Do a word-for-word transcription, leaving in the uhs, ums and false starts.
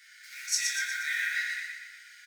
Sí, la carrera.